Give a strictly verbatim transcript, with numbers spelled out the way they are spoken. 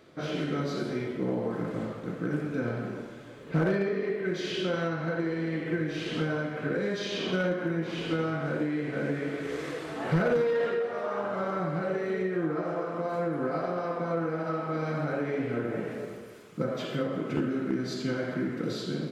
Curiosity, Lord, about the Vrindavan. Hare Krishna, Hare Krishna, Krishna Krishna, Hare Hare, Hare Rama, Hare Rama, Rama Rama, Hare Hare. Lakshakapatruvyascha Kripasya.